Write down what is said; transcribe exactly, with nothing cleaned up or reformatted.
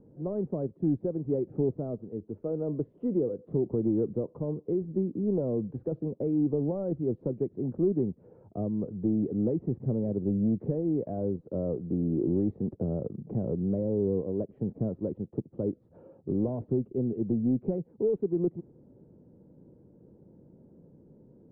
nine five two, seven eight, four thousand is the phone number. Studio at talk radio europe dot com is the email, discussing a variety of subjects, including um, the latest coming out of the U K as uh, the recent uh, mayoral elections, council elections took place last week in the U K. We'll also be looking